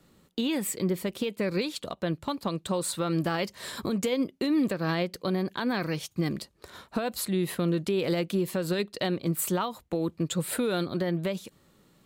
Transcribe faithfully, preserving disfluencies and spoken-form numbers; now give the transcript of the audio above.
Ees in de verkehrte Richt op en Pontontau schwimmen deit und den umdreht und in ander Richt nimmt. Hörbslü von der D L R G versucht em ins Lauchbooten zu führen und den Weg